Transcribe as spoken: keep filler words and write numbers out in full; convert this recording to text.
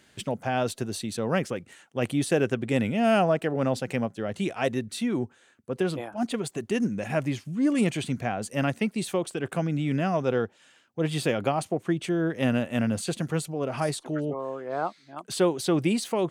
additional paths to the C I S O ranks. Like like you said at the beginning, yeah, like everyone else, I came up through I T. I did too. But there's a yeah. bunch of us that didn't, that have these really interesting paths. And I think these folks that are coming to you now that are, what did you say, a gospel preacher and, a, and an assistant principal at a high school. Yeah, yeah. So so these folks